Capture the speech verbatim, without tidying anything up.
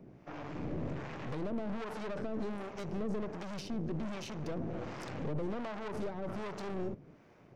بينما هو في رخاء إذ نزلت به شدة به شدة وبينما هو في عافية